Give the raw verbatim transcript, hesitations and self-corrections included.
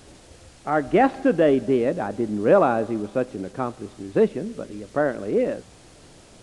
Our guest today did. I didn't realize he was such an accomplished musician, but he apparently is.